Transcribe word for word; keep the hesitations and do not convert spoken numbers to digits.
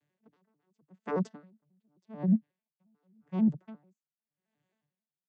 full-time, full-time enterprise.